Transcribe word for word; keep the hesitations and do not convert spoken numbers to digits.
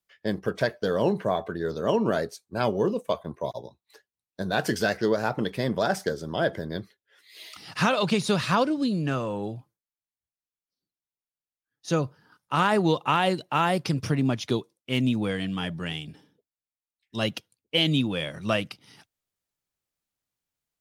and protect their own property or their own rights, now we're the fucking problem. And that's exactly what happened to Cain Velasquez, in my opinion. How, okay, so how do we know? So I will, I, I can pretty much go anywhere in my brain, like anywhere, like